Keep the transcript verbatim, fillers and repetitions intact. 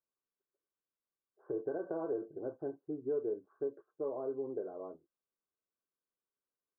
Se trata del primer sencillo del sexto álbum de la banda.